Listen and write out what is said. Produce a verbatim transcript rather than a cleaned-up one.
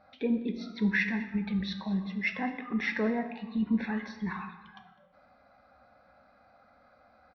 den Ist-Zustand mit dem Scroll-Zustand und steuert gegebenenfalls nach.